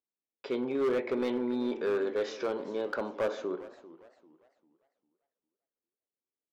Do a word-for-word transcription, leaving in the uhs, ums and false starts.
Can you recommend me a restaurant near Kampas Road?